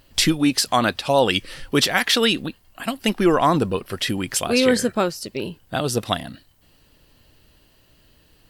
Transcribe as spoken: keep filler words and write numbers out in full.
two weeks on a Tolly, which actually, we, I don't think we were on the boat for two weeks last year. We were year. supposed to be. That was the plan.